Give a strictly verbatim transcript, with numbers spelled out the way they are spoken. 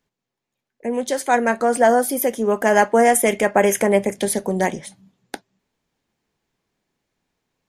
En muchos fármacos, la dosis equivocada puede hacer que aparezcan efectos secundarios.